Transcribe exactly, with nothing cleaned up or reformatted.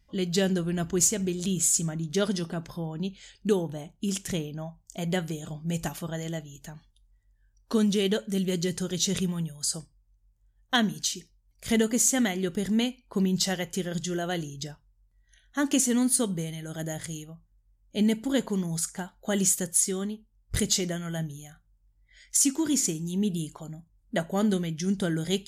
leggendovi una poesia bellissima di Giorgio Caproni, dove il treno è davvero metafora della vita. Congedo del viaggiatore cerimonioso. Amici, credo che sia meglio per me cominciare a tirar giù la valigia, anche se non so bene l'ora d'arrivo e neppure conosca quali stazioni precedano la mia. Sicuri segni mi dicono, da quando m'è giunto all'orecchio